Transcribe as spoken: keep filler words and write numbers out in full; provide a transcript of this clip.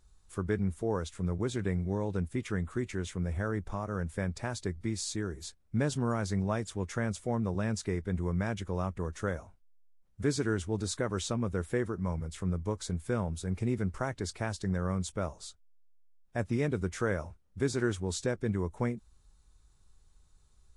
Forbidden Forest from the Wizarding World and featuring creatures from the Harry Potter and Fantastic Beasts series, mesmerizing lights will transform the landscape into a magical outdoor trail. Visitors will discover some of their favorite moments from the books and films and can even practice casting their own spells. At the end of the trail, visitors will step into a quaint,